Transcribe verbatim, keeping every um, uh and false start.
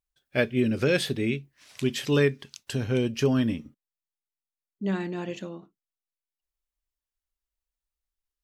at university which led to her joining? No, not at all.